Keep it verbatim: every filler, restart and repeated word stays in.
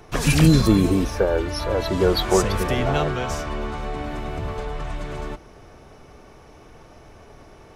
Easy, he says, as he goes fourteen. Safety numbers.